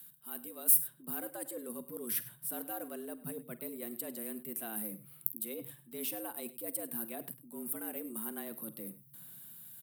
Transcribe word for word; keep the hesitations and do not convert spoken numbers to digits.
हा दिवस भारताचे लोहपुरुष सरदार वल्लभभाई पटेल यांच्या जयंतीचा आहे, जे देशाला ऐक्याच्या धाग्यात गुंफणारे महानायक होते.